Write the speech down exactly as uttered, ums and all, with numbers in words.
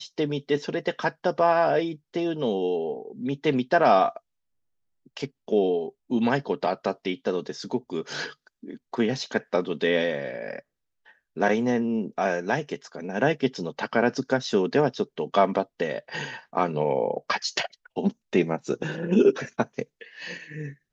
してみて、それで買った場合っていうのを見てみたら、結構うまいこと当たっていったので、すごく悔しかったので、来年、あ、来月かな、来月の宝塚賞ではちょっと頑張って、あの、勝ちたいと思っています。はい